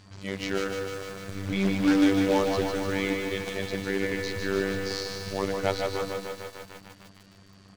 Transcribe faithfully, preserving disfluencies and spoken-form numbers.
Future, we really want to create an integrated experience for the customer.